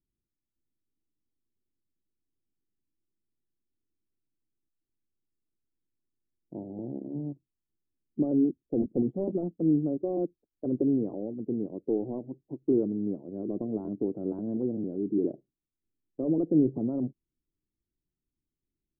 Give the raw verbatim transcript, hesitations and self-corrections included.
อ๋อมันผมผมชอบนะมันมันก็แต่มันจะเหนียวมันจะเหนียวตัวเพราะเพราะเพราะเกลือมันเหนียวใช่ไหมเราต้องล้างตัวแต่ล้างไงมันก็ยังเหนียวอยู่ดีแหละแล้วมันก็จะมีความน่าร